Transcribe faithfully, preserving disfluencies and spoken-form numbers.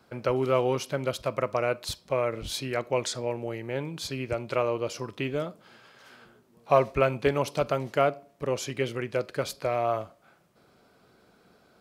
El trenta-u d'agost hem d'estar preparats per si hi ha qualsevol moviment, sigui d'entrada o de sortida. El planter no està tancat, però sí que és veritat que està